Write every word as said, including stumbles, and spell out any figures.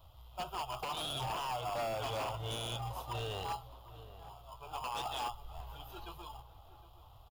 但是我们厉害的原因是，真的吗？